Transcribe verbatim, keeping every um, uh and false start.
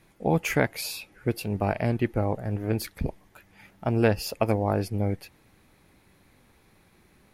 All tracks written by Andy Bell and Vince Clarke, unless otherwise noted.